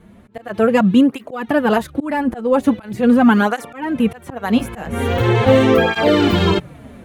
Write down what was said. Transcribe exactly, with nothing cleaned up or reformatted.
atorga vint-i-quatre de les quaranta-dues subvencions demanades per entitats sardanistes.